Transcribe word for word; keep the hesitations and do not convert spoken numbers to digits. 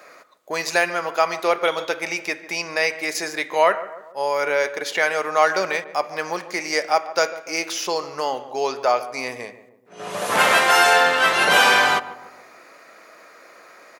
Queensland में मकामी तौर पर मुंतकिली के तीन नए केसेस रिकॉर्ड और क्रिस्टियानो रोनाल्डो ने अपने मुल्क के लिए अब तक एक सौ नौ गोल दाग दिए हैं।